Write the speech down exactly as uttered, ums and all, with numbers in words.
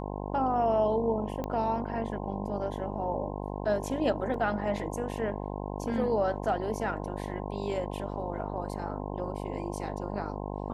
呃，我是刚刚开始工作的时候，呃，其实也不是刚开始，就是其实嗯。我早就想，就是毕业之后，然后想留学一下，就想